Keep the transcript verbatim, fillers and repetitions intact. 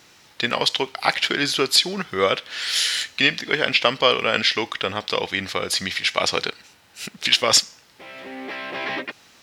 den Ausdruck aktuelle Situation hört, nehmt euch einen Stammball oder einen Schluck, dann habt ihr auf jeden Fall ziemlich viel Spaß heute. Viel Spaß!